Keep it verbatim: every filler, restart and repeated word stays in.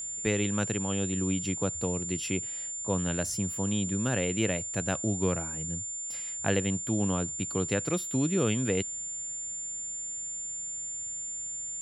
per il matrimonio di Luigi quattordici con la Symphonie du Marais diretta da Ugo Rein. Alle ventuno al Piccolo Teatro Studio invece